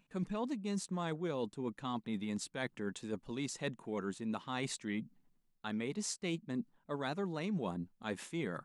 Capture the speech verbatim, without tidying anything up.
compelled against my will to accompany the inspector to the police headquarters in the High Street, I made a statement, a rather lame one, I fear,